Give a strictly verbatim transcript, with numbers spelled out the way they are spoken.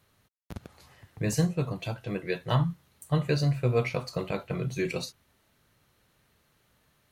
Wir sind für Kontakte mit Vietnam, und wir sind für Wirtschaftskontakte mit Südostasien.